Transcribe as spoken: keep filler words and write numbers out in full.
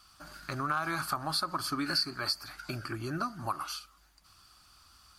en un área famosa por su vida silvestre, incluyendo monos.